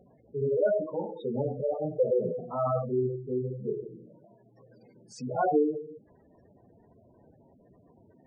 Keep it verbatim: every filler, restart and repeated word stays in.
El gráfico se muestra un poder A, B, C, D. Si A, B